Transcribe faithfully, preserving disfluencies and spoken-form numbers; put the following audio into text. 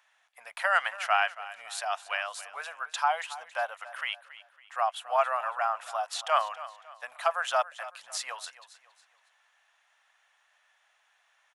In the Curraman tribe of New South Wales, the wizard retires to the bed of a creek, drops water on a round flat stone, then covers up and conceals it.